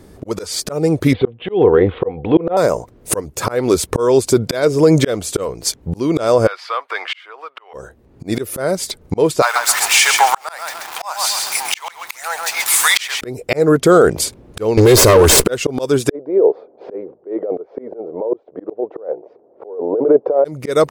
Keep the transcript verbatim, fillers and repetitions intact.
with a stunning piece of jewelry from Blue Nile. From timeless pearls to dazzling gemstones, Blue Nile has something she'll adore. Need it fast? Most items can ship overnight. Plus, enjoy guaranteed free shipping and returns. Don't miss our special Mother's Day deals. Save big on the season's most beautiful trends. For a limited time, get up